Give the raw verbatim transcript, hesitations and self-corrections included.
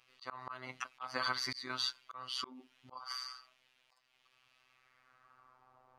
Chamanita hace ejercicios con su voz.